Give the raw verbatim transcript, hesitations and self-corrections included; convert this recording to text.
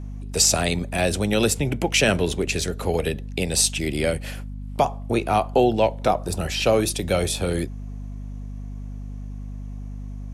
the same as when you're listening to Book Shambles, which is recorded in a studio. But we are all locked up. There's no shows to go to.